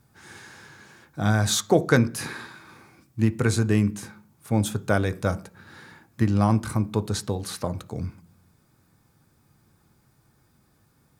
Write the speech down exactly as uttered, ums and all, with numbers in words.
Uh, skokkend die president vir ons vertel het dat die land gaan tot 'n stilstand kom.